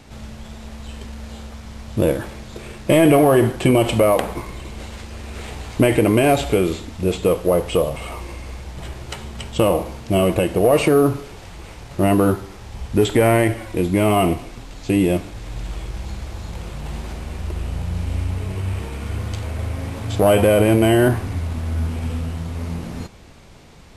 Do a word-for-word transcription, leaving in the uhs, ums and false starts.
There. And don't worry too much about making a mess, because this stuff wipes off. So now we take the washer. Remember, this guy is gone. See ya. Slide that in there.